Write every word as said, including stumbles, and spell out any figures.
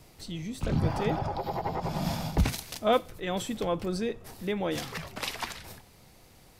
Petit juste à côté. Hop, et ensuite on va poser les moyens.